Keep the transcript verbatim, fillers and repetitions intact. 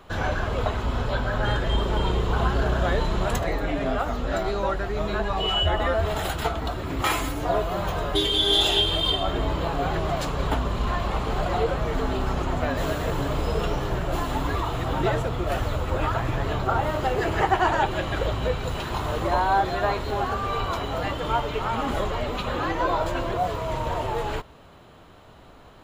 Order ही नहीं हुआ। यार मेरा एक फोटो